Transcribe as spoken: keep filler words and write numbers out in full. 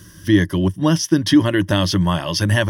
vehicle with less than two hundred thousand miles and have